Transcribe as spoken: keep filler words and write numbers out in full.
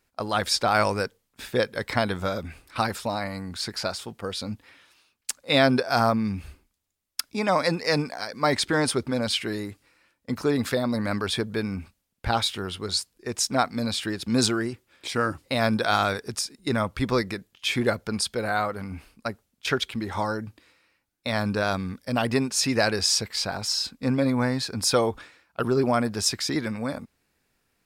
a lifestyle that fit a kind of a high-flying, successful person. And, um, you know, and, and my experience with ministry, including family members who had been pastors, was it's not ministry, it's misery. Sure. And uh, it's, you know, people that get chewed up and spit out, and like church can be hard. And um, and I didn't see that as success in many ways. And so I really wanted to succeed and win.